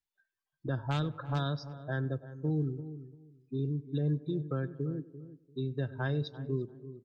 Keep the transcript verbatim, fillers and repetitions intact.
The Hulk has and the Fool in Plenty Pursuit is the highest good.